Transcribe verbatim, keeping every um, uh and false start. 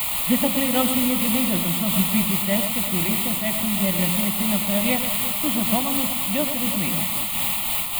Δευτερόλεπτα για την των σπίτες και τουρίστες έχουν διεργασία στην Αυστραλία τους επόμενους δύο-τρεις μήνες.